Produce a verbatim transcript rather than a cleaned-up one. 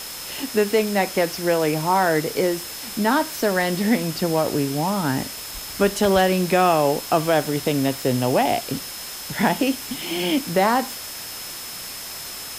the thing that gets really hard is not surrendering to what we want, but to letting go of everything that's in the way, right? That's